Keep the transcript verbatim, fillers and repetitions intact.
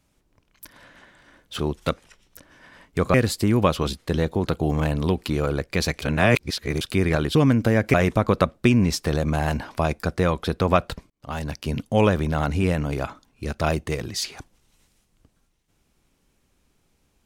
Suutta, joka Kersti Juva suosittelee Kultakuumeen lukijoille kesäkirjan kirjallisuusomentaja ei pakota pinnistelemään, vaikka teokset ovat ainakin olevinaan hienoja ja taiteellisia.